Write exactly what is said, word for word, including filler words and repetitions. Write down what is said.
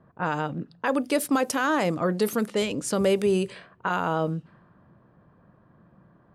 um, I would give my time or different things. So maybe um,